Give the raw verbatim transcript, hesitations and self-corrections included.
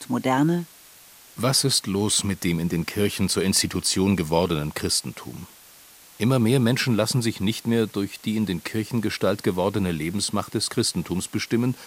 Moderne. Was ist los mit dem in den Kirchen zur Institution gewordenen Christentum? Immer mehr Menschen lassen sich nicht mehr durch die in den Kirchen Gestalt gewordene Lebensmacht des Christentums bestimmen,